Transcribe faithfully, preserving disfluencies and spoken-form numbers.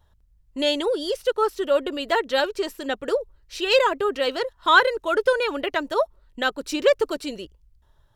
నేను east Coast road మీద drive చేస్తున్నప్పుడు షేర్ ఆటో డ్రైవర్ హారన్ కొడుతూనే ఉండటంతో నాకు చిర్రెత్తుకొచ్చింది.